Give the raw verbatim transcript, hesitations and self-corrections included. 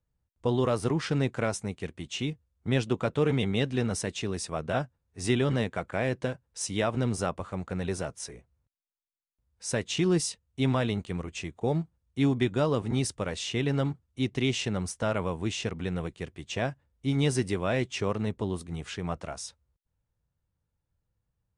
Полуразрушенные красные кирпичи, между которыми медленно сочилась вода, зеленая какая-то, с явным запахом канализации. Сочилась и маленьким ручейком, и убегала вниз по расщелинам и трещинам старого выщербленного кирпича, и не задевая черный полусгнивший матрас.